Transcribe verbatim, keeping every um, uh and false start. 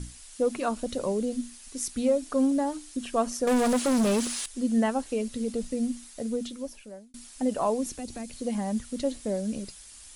Loki offered to Odin the spear Gungnir, which was so wonderfully made that it never failed to hit the thing at which it was thrown, and it always sped back to the hand which had thrown it.